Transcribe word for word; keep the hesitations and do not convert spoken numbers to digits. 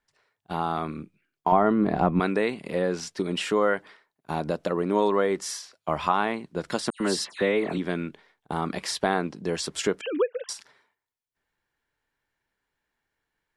Um, ARM uh, Monday is to ensure uh, that the renewal rates are high, that customers stay and even um, expand their subscription.